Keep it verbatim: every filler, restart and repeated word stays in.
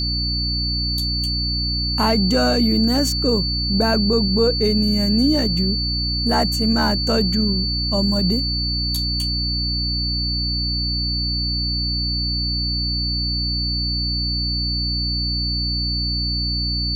Àjọ UNESCO gba gbogbo ènìyàn níyànjú láti máa tọ́jú ọmọdé.